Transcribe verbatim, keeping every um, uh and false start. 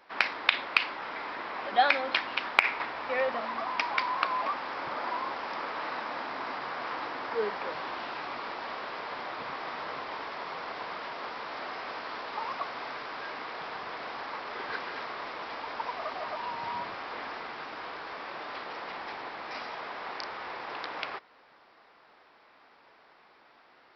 Donald, here it is. Good girl.